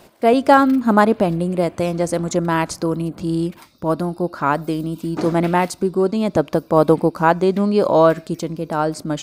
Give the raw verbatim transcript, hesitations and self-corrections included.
कई काम हमारे पेंडिंग रहते हैं, जैसे मुझे मैट्स धोनी थी, पौधों को खाद देनी थी, तो मैंने मैट्स भिगो दी हैं, तब तक पौधों को खाद दे दूँगी और किचन के टाल्स